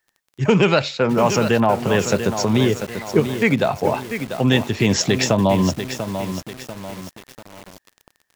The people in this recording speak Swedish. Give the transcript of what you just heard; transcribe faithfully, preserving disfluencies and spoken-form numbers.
i universum, alltså D N A på det sättet som vi är uppbyggda på. Om det inte finns liksom någon